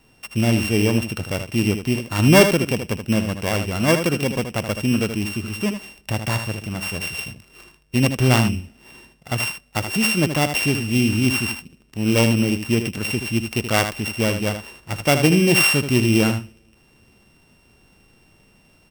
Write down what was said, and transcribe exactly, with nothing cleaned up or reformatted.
Την άλλη ζωή όμως το καθαρακτήριο πήρε ανώτερο και από το Πνεύμα του Άγιο, ανώτερο και από τα παθήματα του Ιησού Χριστού, κατάφερε και μας έσωσε. Είναι πλάνη. Ας αφήσουμε κάποιες διηγήσεις που λένε μερικοί ότι προσευχήθηκε κάποιος και Άγια. Αυτά δεν είναι σωτηρία.